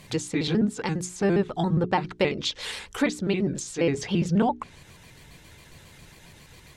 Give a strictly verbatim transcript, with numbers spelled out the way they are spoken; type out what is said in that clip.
decisions and serve on the backbench. Chris Minns says he's not